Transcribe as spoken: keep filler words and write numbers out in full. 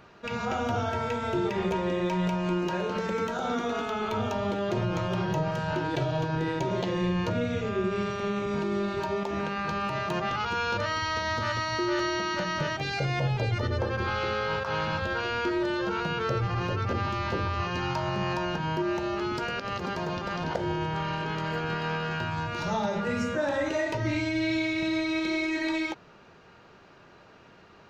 दिसतंय